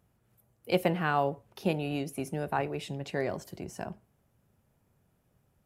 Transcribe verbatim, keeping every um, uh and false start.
If and how can you use these new evaluation materials to do so?